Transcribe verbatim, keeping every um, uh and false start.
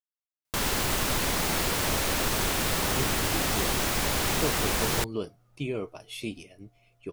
特许沟通论第二版序言有